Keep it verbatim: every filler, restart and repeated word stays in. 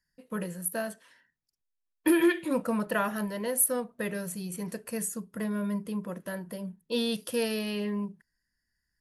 Por eso estás como trabajando en eso, pero sí siento que es supremamente importante y que